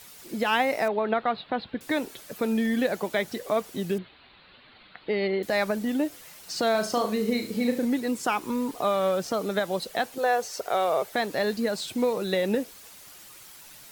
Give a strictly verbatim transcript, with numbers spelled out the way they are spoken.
jeg er jo nok også først begyndt for nylig at gå rigtig op i det. Øh, da jeg var lille, så sad vi he- hele familien sammen og sad med hver vores atlas og fandt alle de her små lande.